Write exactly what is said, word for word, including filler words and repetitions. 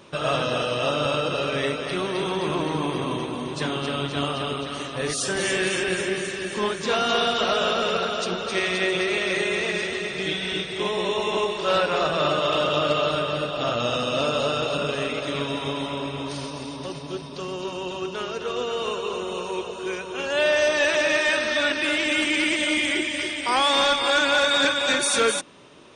क्यों जाना सर को जा चुके दिल को करार आए क्यों अब तो न रोक ऐ गनी आदत सज